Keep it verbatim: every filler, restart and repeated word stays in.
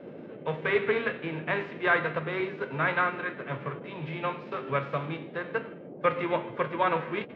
Of April, in N C B I database, nine hundred fourteen genomes were submitted, thirty-one of which